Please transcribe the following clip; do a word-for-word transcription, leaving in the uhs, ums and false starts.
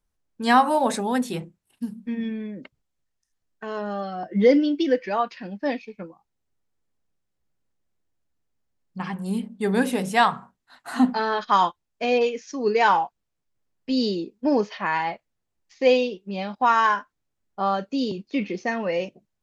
你要问我什么问题？嗯，呃，人民币的主要成分是什么？纳尼？有没有选项？嗯，好，A 塑料，B 木材，C 棉花，呃，D 聚酯纤维。